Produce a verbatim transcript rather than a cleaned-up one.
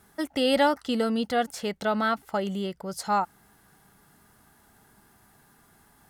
तेह्र किलोमिटर क्षेत्रमा फैलिएको छ।